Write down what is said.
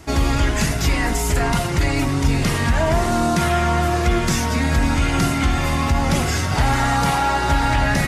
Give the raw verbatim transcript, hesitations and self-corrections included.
Can't stop thinking of you. I